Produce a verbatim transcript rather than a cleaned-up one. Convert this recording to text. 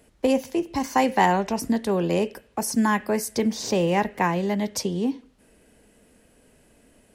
Beth fydd pethau fel dros Nadolig os nag oes dim lle ar gael yn y tŷ?